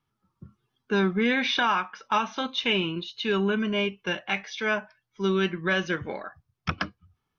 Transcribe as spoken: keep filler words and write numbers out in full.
The rear shocks also changed to eliminate the extra fluid reservoir.